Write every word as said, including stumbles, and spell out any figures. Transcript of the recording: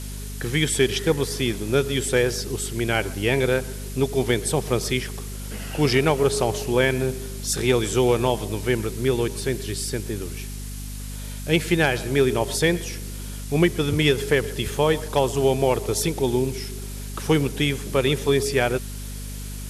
que viu ser estabelecido na Diocese o Seminário de Angra, no Convento de São Francisco, cuja inauguração solene se realizou a nove de novembro de mil oitocentos e sessenta e dois. Em finais de mil e novecentos, uma epidemia de febre tifoide causou a morte a cinco alunos, que foi motivo para influenciar a